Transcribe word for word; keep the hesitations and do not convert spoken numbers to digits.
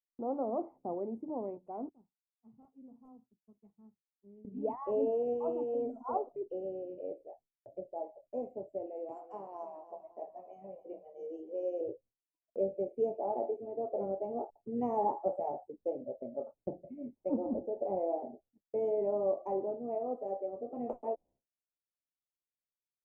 No, no, está buenísimo, me encanta. Ajá, y los outfits, porque ajá, eh, viajes, cosas, pero los Eso, outfits, eso, exacto. Eso se lo iba a comentar también a mi prima. Le dije, este, sí, está baratísimo y todo, pero no tengo nada, o sea, sí tengo, tengo, tengo mucho traje de baño, pero algo nuevo, o sea, tengo que poner algo